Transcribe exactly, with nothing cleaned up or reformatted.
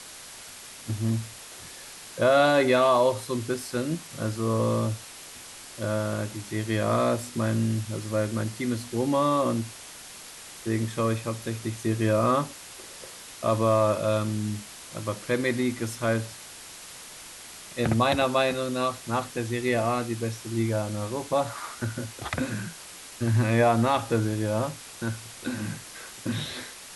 Mhm. Äh, ja, auch so ein bisschen. Also äh, die Serie A ist mein, also weil mein Team ist Roma und deswegen schaue ich hauptsächlich Serie A. Aber, ähm, aber Premier League ist halt in meiner Meinung nach nach der Serie A die beste Liga in Europa. Ja, nach der Serie A.